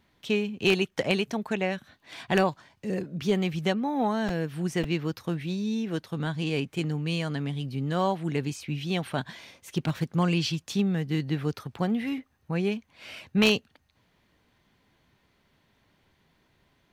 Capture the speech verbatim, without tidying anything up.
Et elle est, elle est en colère. Alors, euh, bien évidemment, hein, vous avez votre vie, votre mari a été nommé en Amérique du Nord, vous l'avez suivi, enfin, ce qui est parfaitement légitime de, de votre point de vue, voyez. Mais